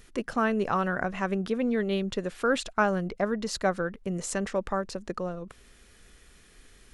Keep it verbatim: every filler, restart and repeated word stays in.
decline the honor of having given your name to the first island ever discovered in the central parts of the globe.